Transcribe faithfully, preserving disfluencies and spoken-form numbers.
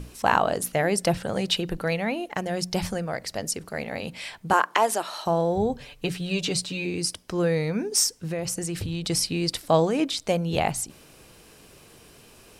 flowers. There is definitely cheaper greenery and there is definitely more expensive greenery. But as a whole, if you just used blooms versus if you just used foliage, then yes,